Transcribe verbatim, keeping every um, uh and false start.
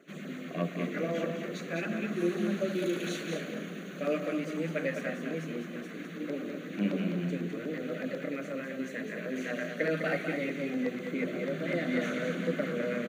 Okay. Kalau sekarang ini belum atau di Indonesia, kalau kondisinya pada saat ini sih hmm. Cuma ada permasalahan di sana. Kenapa akhirnya itu menjadi viral? Ya itu karena